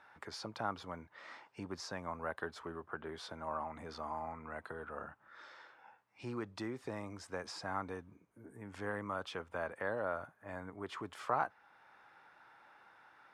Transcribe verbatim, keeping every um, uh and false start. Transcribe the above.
Because sometimes when he would sing on records we were producing or on his own record, or he would do things that sounded very much of that era, and which would frighten